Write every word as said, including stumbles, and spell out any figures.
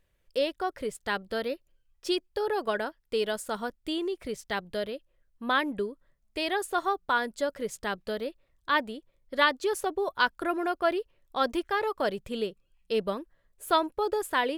ଏକ ଖ୍ରୀଷ୍ଟାବ୍ଦରେ, ଚିତ୍ତୋରଗଡ଼ ତେରଶହ ତିନି ଖ୍ରୀଷ୍ଟାବ୍ଦରେ, ମାଣ୍ଡୁ ତେରଶହ ପାଞ୍ଚ ଖ୍ରୀଷ୍ଟାବ୍ଦରେ ଆଦି ରାଜ୍ୟସବୁ ଆକ୍ରମଣ କରି ଅଧିକାର କରିଥିଲେ ଏବଂ ସମ୍ପଦଶାଳୀ